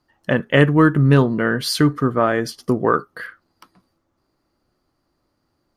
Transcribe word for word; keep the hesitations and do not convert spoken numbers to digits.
and Edward Milner supervised the work.